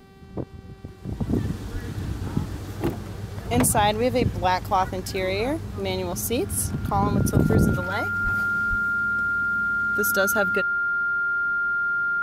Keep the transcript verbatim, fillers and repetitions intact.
Inside we have a black cloth interior, manual seats, column with tilt-throughs and delay. This does have good